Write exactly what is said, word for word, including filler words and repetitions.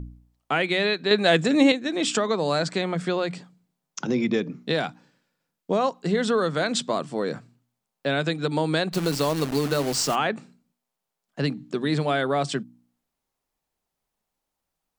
I get it. Didn't I? Didn't he? Didn't he struggle the last game? I feel like. I think he did. Yeah. Well, here's a revenge spot for you, and I think the momentum is on the Blue Devils' side. I think the reason why I rostered